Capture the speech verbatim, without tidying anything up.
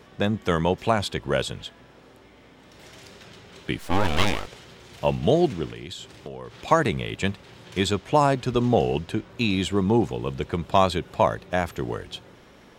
than thermoplastic resins. Before mold, a mold release, or parting agent, is applied to the mold to ease removal of the composite part afterwards.